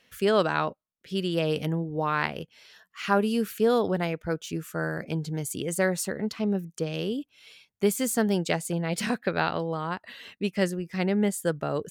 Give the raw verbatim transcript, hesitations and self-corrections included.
feel about P D A and why? How do you feel when I approach you for intimacy? Is there a certain time of day? This is something Jesse and I talk about a lot because we kind of miss the boat.